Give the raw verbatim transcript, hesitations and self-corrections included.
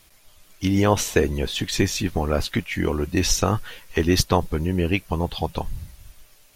Il y enseigne successivement la sculpture, le dessin et l'estampe numérique pendant trente ans.